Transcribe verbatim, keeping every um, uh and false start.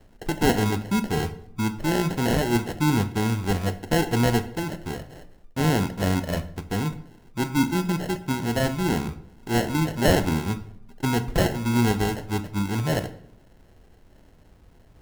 People over people, the appearance and outward scheme of things will have quite another face to it, and, I am asked to think, would be inconsistent with our being, or at least their being, in the part of the universe which we inhabit.